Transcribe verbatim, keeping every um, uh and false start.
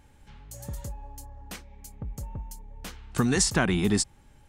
From this study, it is